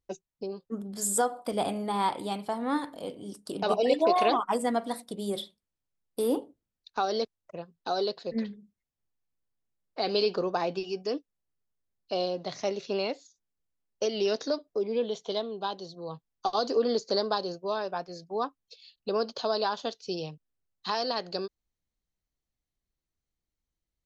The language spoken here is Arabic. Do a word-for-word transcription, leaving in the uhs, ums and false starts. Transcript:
اوكي. بالظبط، لان يعني فاهمه الك- طب اقول لك البدايه فكره عايزه مبلغ كبير. ايه. هقول لك فكره هقول لك فكره مم. اعملي جروب عادي جدا. آه، دخلي فيه ناس. اللي يطلب قولي له الاستلام من بعد اسبوع. اقعدي قولي الاستلام بعد اسبوع بعد اسبوع لمده حوالي عشرة ايام. هل هتجمع